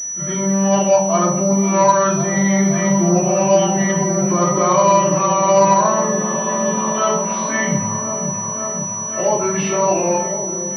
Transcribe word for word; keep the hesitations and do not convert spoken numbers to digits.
امرأة العزيز تراود فتاها عن نفسه قد شغف